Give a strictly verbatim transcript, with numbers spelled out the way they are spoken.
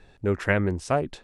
No tram in sight.